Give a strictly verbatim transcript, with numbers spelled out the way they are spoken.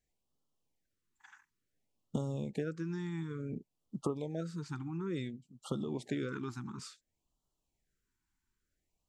eh, que no tiene problemas hacia alguno y solo busca ayudar a los demás.